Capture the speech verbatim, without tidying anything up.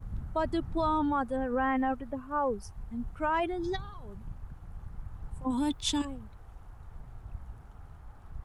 But the poor mother ran out of the house and cried aloud for her child.